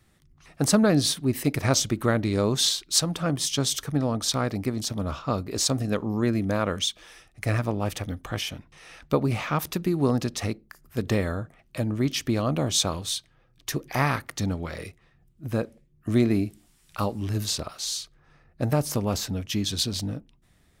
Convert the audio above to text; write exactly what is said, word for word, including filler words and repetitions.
And sometimes we think it has to be grandiose. Sometimes just coming alongside and giving someone a hug is something that really matters and can have a lifetime impression. But we have to be willing to take the dare and reach beyond ourselves to act in a way that really outlives us. And that's the lesson of Jesus, isn't it?